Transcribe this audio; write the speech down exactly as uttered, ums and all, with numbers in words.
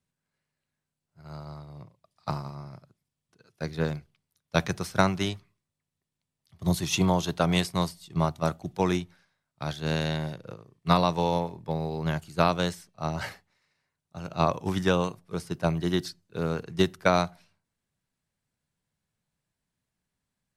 A, a takže takéto srandy. Potom si všimol, že tá miestnosť má tvar kupoly a že naľavo bol nejaký záves a, a, a uvidel proste tam dedeč, detka